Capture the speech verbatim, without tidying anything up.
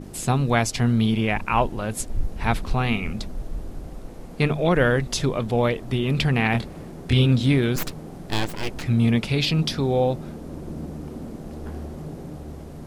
some Western media outlets have claimed. In order to avoid the Internet being used as a communication tool